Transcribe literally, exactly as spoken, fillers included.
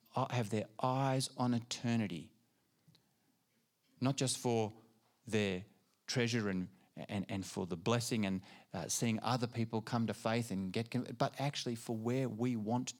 have their eyes on eternity, not just for their treasure and and, and for the blessing and uh, seeing other people come to faith and get, but actually for where we want